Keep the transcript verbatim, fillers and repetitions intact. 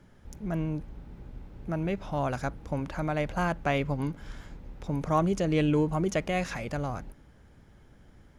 มันมันไม่พอหรอกครับผมทำอะไรพลาดไปผมผมพร้อมที่จะเรียนรู้พร้อมที่จะแก้ไขตลอด